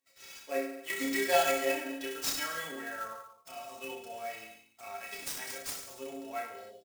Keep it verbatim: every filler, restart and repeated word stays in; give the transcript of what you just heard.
Like, you can do that again in a different scenario where uh, a little boy, uh, I think it's kind of a little boy will